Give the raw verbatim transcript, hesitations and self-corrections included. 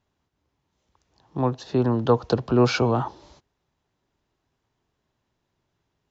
мультфильм доктор плюшева